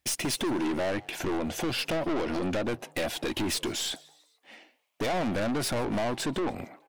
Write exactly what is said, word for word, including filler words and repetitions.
historieverk från första århundradet efter Kristus. Det användes av Mao Zedong